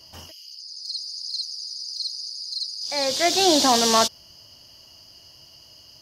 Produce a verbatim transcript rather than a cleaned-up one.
哎，最近你捅的毛。